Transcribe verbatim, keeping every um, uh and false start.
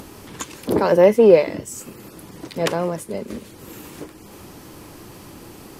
Kalau saya sih yes. Nggak tahu Mas Dani.